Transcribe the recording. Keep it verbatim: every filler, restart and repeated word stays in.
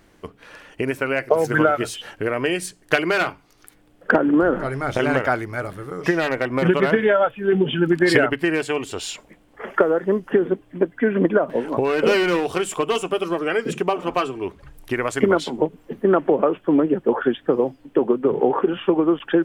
Είναι στα λέει της τηλεφωνικής γραμμής. Καλημέρα. Καλημέρα. Καλημέρα. Καλημέρα, καλημέρα βεβαίως. Τι να είναι καλημέρα τώρα. Συλληπιτήρια, Βασίλη μου, συλληπιτήρια. Συλληπιτήρια σε όλους σας. Καταρχήν, με ποιους μιλάω. Ο, εδώ είναι ο Χρήστος Κοντός, ο Πέτρος Μαργανίδης και Μπάλκος Παπάζογλου. Κύριε Βασίλη μας. Τι να πω, ας πούμε για τον Χρήστο εδώ, τον Κοντό. Ο Χρήστος ο Κοντός ξέρει